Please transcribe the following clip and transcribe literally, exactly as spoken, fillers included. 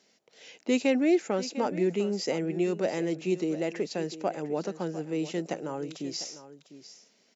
They can range from smart buildings and renewable energy to electric transport and water conservation technologies.